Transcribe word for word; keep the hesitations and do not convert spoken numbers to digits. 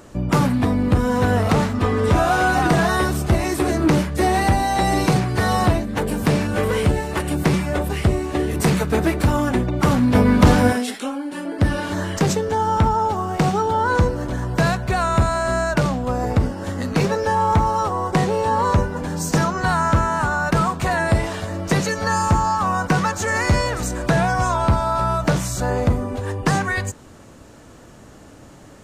On my mind, your love stays with me day and night. I can feel over here, I can feel over here. You take up every corner on my mind. What you gonna do now? Don't you know you're the one that got away? And even though, baby, I'm still not okay. Did you know that my dreams, they're all the same? Every